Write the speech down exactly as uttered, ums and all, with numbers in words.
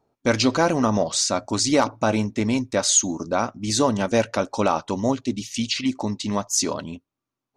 Per giocare una mossa così apparentemente assurda bisogna aver calcolato molte difficili continuazioni.